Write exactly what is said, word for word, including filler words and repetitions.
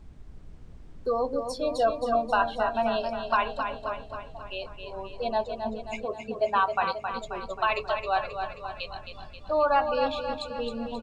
তো হচ্ছে যখন ও বাসা মানে বাড়িটা থাকে তো চেনা চেনা শোধ দিতে না পারে মানে ছোট বাড়িটা তো আর তো ওরা বেশ কিছুদিন